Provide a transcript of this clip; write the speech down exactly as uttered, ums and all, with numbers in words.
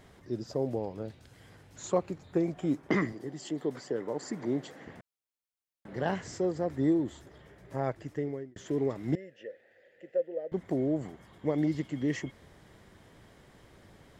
eles são bons, né? Só que tem que, eles tinham que observar o seguinte, graças a Deus, aqui tem uma emissora, uma mídia que está do lado do povo, uma mídia que deixa o